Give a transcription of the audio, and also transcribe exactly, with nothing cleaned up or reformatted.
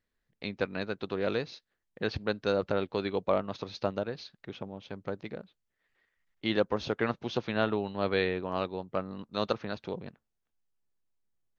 en internet, hay tutoriales. Era simplemente adaptar el código para nuestros estándares que usamos en prácticas. Y el profesor que nos puso al final un nueve con algo, en plan, la nota al final estuvo bien.